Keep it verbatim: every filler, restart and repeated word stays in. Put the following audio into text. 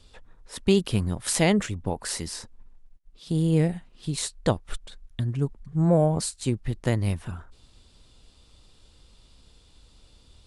Speaking of sentry boxes, here he stopped and looked more stupid than ever.